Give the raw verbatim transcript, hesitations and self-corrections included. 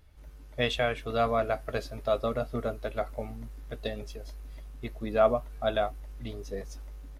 Ella ayudaba a las presentadoras durante las competencias y cuidaba a la princesa.